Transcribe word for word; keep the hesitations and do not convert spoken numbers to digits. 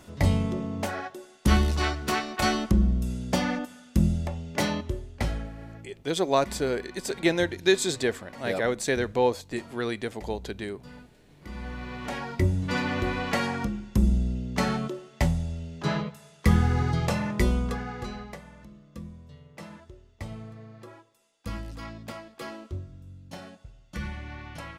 There's a lot to, it's again, they're, this is different. Like yep. I would say they're both di- really difficult to do.